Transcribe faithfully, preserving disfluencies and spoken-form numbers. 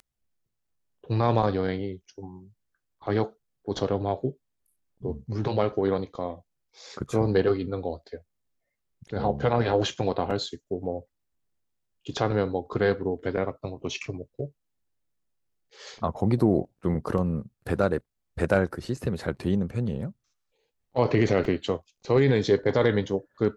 동남아 여행이 좀 가격도 저렴하고 또 음, 물도 맑고 이러니까 그런 그쵸. 매력이 있는 것 같아요. 그냥 하고 어, 편하게 하고 싶은 거 다 할 수 있고 뭐 귀찮으면 뭐 그랩으로 배달 같은 것도 시켜 먹고. 아, 거기도 좀 그런 배달 앱, 배달 그 시스템이 잘 돼 있는 편이에요? 어 되게 잘 돼 있죠. 저희는 이제 배달의 민족 그